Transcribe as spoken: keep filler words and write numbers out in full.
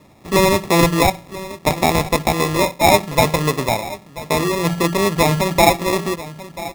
मैंने छोड़ दिया करना नहीं करता नहीं है, एज बेटर में गुजारा। चलिए मिस्टेकली जॉनसन टैग मेरी